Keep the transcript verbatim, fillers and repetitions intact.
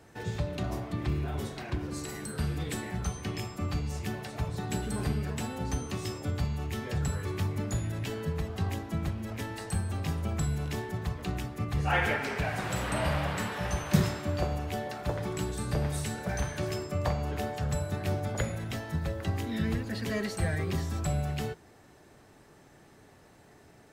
I can't do that. Yeah, kasi there is guys.